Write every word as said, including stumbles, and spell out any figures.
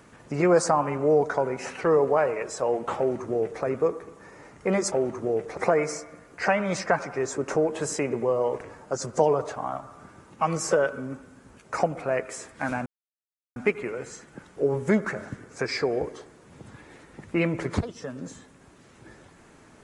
The U S Army War College threw away its old Cold War playbook. In its Cold War place, training strategists were taught to see the world as volatile, uncertain, complex and ambiguous, or VUCA for short. The implications